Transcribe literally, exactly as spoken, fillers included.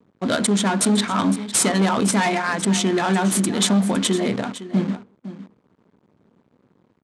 的，就是要经常闲聊一下呀，就是聊聊自己的生活之类的。嗯。